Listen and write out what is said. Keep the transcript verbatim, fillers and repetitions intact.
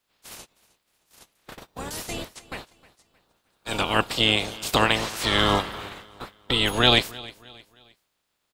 And the R P starting to be really